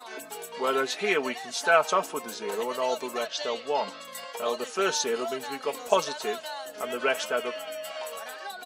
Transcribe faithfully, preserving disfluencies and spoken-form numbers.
Whereas here we can start off with a zero and all the rest are one. Now the first zero means we've got positive and the rest add up